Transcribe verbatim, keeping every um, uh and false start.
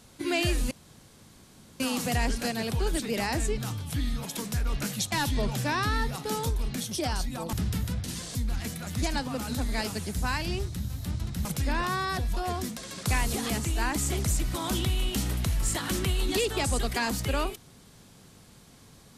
Έχουμε ήδη περάσει το ένα λεπτό, δεν πειράζει. Και από κάτω και από. Για να δούμε που θα βγάλει το κεφάλι. Κάτω. Κάνει μια στάση. Βγήκε από το κάστρο.